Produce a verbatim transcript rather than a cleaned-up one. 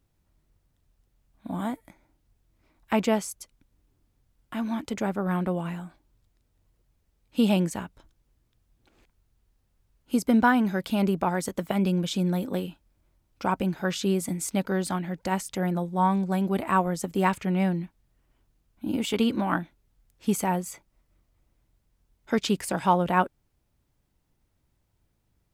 What? I just... I want to drive around a while. He hangs up. He's been buying her candy bars at the vending machine lately, dropping Hershey's and Snickers on her desk during the long, languid hours of the afternoon. You should eat more, he says. Her cheeks are hollowed out.